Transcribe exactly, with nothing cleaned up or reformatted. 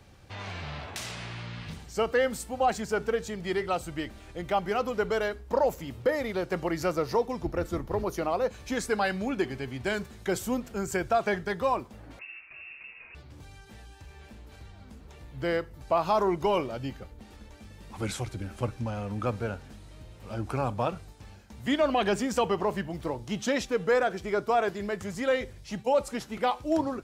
Să tăiem spuma și să trecem direct la subiect. În campionatul de bere Profi, berile temporizează jocul cu prețuri promoționale și este mai mult decât evident că sunt însetate de gol. De paharul gol, adică. A mers foarte bine, foarte mai aruncat berea. Ai lucrat la bar? Vino în magazin sau pe profi punct ro. Ghicește berea câștigătoare din meciul zilei și poți câștiga unul